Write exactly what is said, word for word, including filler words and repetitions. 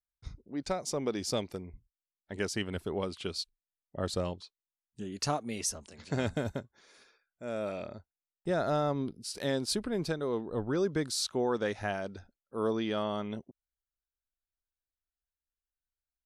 we taught somebody something, I guess, even if it was just ourselves. Yeah, you taught me something, John. uh, yeah, um, and Super Nintendo, a, a really big score they had early on